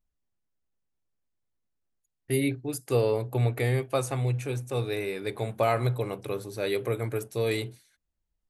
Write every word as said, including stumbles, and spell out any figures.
Sí, justo, como que a mí me pasa mucho esto de, de compararme con otros. O sea, yo, por ejemplo, estoy